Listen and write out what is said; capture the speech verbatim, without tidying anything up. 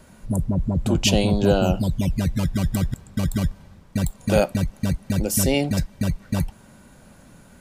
to change uh, the, the scene.